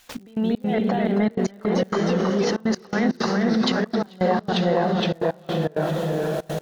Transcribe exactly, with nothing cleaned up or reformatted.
bi mila hemeretziko gizonezkoen funtsezko afera.